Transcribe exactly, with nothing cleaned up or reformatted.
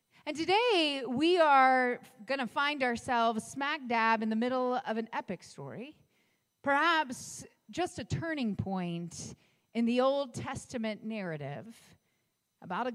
And today, we are going to find ourselves smack dab in the middle of an epic story, perhaps just a turning point in the Old Testament narrative about a